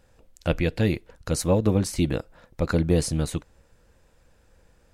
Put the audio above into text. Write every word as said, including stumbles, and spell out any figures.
Apie tai, kas valdo valstybę, pakalbėsime su